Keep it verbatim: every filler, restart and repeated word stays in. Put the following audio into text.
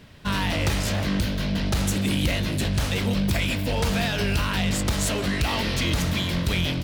To the end, they will pay for their lies. So long did we wait.